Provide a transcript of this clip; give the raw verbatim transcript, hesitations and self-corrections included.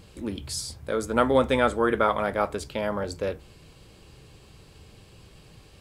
leaks. That was the number one thing I was worried about when I got this camera, is that